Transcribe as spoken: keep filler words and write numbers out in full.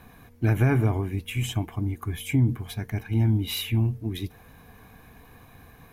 La veuve a revêtu son premier costume pour sa quatrième mission aux États-Unis.